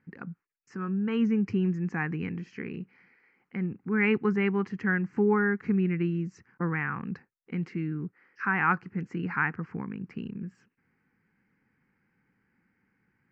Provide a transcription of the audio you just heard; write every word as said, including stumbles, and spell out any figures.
some amazing teams inside the industry, and we're was able to turn four communities around into high occupancy, high performing teams.